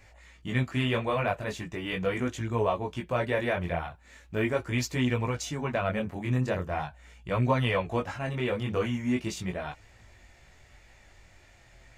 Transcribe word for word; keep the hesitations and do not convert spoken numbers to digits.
이는 그의 영광을 나타내실 때에 너희로 즐거워하고 기뻐하게 하려 함이라. 너희가 그리스도의 이름으로 치욕을 당하면 복 있는 자로다. 영광의 영 곧 하나님의 영이 너희 위에 계심이라.